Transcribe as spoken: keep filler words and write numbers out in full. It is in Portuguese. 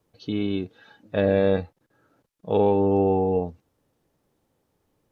que é, o,